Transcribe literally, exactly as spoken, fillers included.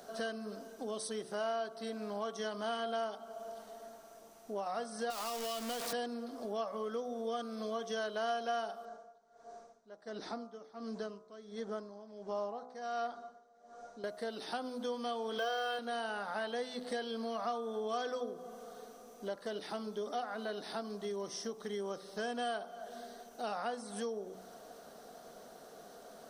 وصفات وجمالا، وعز عظمة وعلوا وجلالا. لك الحمد حمدا طيبا ومباركا، لك الحمد مولانا عليك المعول، لك الحمد أعلى الحمد والشكر والثناء، أعز